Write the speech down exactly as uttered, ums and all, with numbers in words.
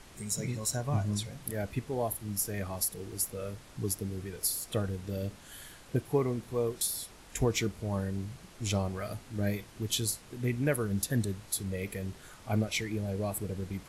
things like Hills Have Eyes, mm-hmm. right? Yeah, people often say Hostel was the was the movie that started the the quote unquote torture porn genre, right? Which is they'd never intended to make, and I'm not sure Eli Roth would ever be